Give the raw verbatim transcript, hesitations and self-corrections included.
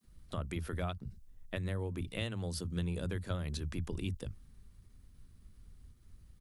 not be forgotten, and there will be animals of many other kinds if people eat them.